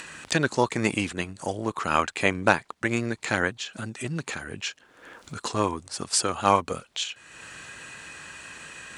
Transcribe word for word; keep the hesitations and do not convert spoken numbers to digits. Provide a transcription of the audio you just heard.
Ten o'clock in the evening all the crowd came back, bringing the carriage, and in the carriage the clothes of Sir Hawerburch.